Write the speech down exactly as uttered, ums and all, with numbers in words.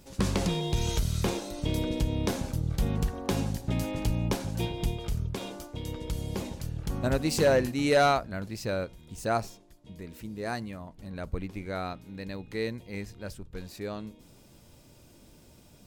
La noticia del día, la noticia quizás del fin de año en la política de Neuquén es la suspensión